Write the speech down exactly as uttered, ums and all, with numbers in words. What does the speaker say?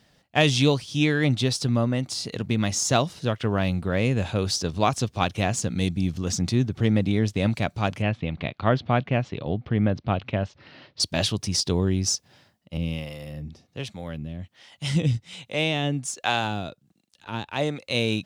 As you'll hear in just a moment, it'll be myself, Doctor Ryan Gray, the host of lots of podcasts that maybe you've listened to, the Pre-Med Years, the MCAT podcast, the MCAT Cars podcast, the Old Pre-Meds podcast, Specialty Stories, and there's more in there. and uh, I, I am a